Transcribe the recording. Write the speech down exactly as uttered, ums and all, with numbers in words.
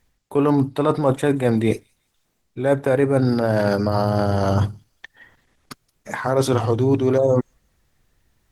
كلهم ثلاث ماتشات جامدين. لعب تقريبا آه، مع حرس الحدود ولعب